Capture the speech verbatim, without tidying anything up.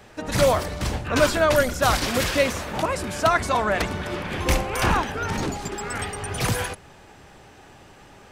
At the door. Unless you're not wearing socks, in which case, buy some socks already.